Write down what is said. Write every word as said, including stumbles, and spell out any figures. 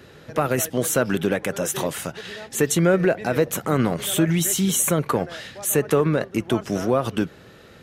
Pas responsable de la catastrophe. Cet immeuble avait un an, celui-ci cinq ans. Cet homme est au pouvoir depuis